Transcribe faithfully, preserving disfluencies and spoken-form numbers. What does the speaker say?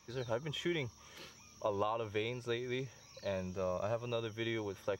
I've been shooting a lot of vanes lately, and uh, I have another video with Flex